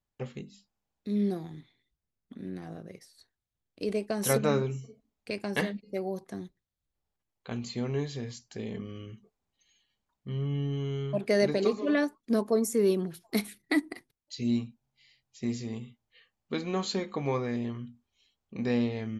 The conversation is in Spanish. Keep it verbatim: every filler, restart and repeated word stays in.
Refis. No, nada de eso. ¿Y de Trata canciones? de... ¿Qué ¿Eh? canciones te gustan? Canciones, este... mm, mm, Porque de de todo. películas no coincidimos. Sí, sí, sí. Pues no sé, como de... De...